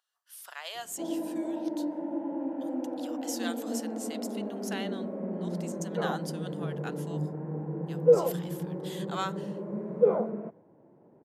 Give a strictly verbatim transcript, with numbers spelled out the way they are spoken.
freier sich fühlt. Und ja, es soll einfach so eine Selbstfindung sein und nach diesen Seminaren soll man halt einfach ja, sich frei fühlen. Aber